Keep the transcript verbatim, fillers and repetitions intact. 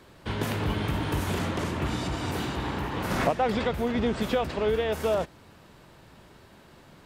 А также, как мы видим сейчас, проверяется